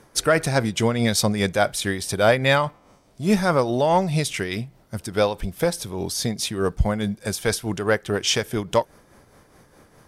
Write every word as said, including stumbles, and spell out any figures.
It's great to have you joining us on the Adapt series today. Now, you have a long history of developing festivals since you were appointed as Festival Director at Sheffield Doc.